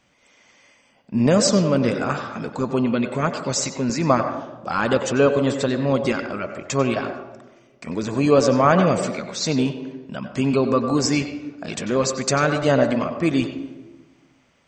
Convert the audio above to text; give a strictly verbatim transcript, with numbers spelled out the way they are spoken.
Nelson Mandela amekuwepo nyumbani kwake kwa siku nzima baada ya kutolewa kwenye hospitali moja ya Pretoria. Kiongozi huyo wa zamani wa Afrika Kusini na mpinga ubaguzi alitolewa hospitali jana Jumapili